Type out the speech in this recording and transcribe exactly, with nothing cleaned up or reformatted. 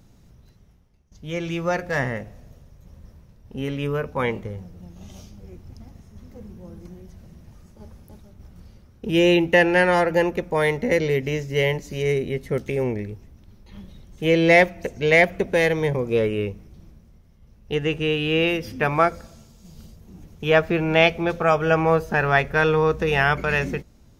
ये लीवर का है, ये लीवर पॉइंट है। ये इंटरनल ऑर्गन के पॉइंट है लेडीज जेंट्स। ये ये छोटी उंगली, ये लेफ्ट लेफ्ट पैर में हो गया। ये ये देखिए, ये स्टमक या फिर नेक में प्रॉब्लम हो, सर्वाइकल हो, तो यहाँ पर ऐसे